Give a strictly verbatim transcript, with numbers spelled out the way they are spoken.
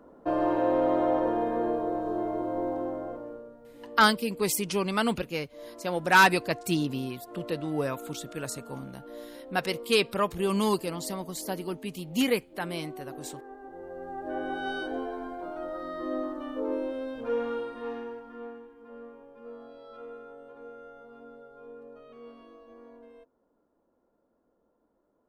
Anche in questi giorni, ma non perché siamo bravi o cattivi, tutte e due, o forse più la seconda, ma perché proprio noi che non siamo stati colpiti direttamente da questo